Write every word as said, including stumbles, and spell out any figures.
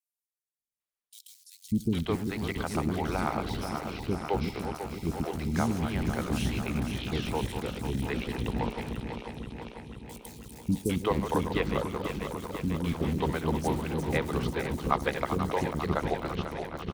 Στον δε και καταπολάς, τόσο από την καμία καλοσύνη και τότε δεν είναι το μόνο. Τον προκέφαλο, το μετωπόμενο εύρωσθε απέταχτον και κακό.